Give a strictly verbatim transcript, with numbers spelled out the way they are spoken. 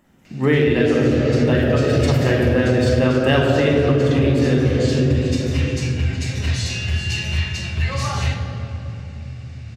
Really, they've got this, they've got this tough game, and they'll, they'll, they'll see it as an opportunity to